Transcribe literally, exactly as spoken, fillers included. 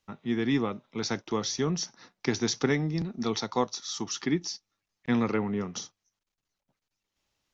i deriva les actuacions que es desprenguin dels acords subscrits en les reunions.